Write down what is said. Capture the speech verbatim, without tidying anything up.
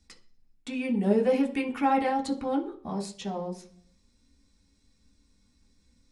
Do you know they have been cried out upon? Asked Charles.